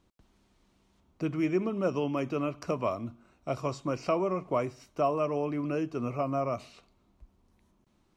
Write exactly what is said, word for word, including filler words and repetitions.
Dydw i ddim yn meddwl mai dyna'r cyfan, achos mae llawer o'r gwaith dal ar ôl i'w wneud yn y rhan arall.